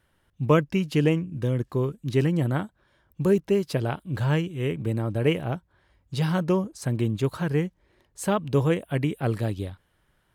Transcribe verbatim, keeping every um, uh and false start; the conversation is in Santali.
ᱵᱟᱹᱲᱛᱤ ᱡᱮᱞᱮᱧ ᱫᱟᱹᱲ ᱠᱚ ᱡᱮᱞᱮᱧᱟᱱᱟᱜ, ᱵᱟᱹᱭᱛᱮ ᱪᱟᱞᱟᱜ ᱜᱷᱟᱹᱭ ᱮ ᱵᱮᱱᱟᱣ ᱫᱟᱲᱮᱭᱟᱜᱼᱟ, ᱡᱟᱦᱟᱸ ᱫᱚ ᱥᱟᱺᱜᱤᱧ ᱡᱚᱠᱷᱟ ᱨᱮ ᱥᱟᱵ ᱫᱚᱦᱚᱭ ᱟᱹᱰᱤ ᱟᱞᱜᱟ ᱜᱮᱭᱟ ᱾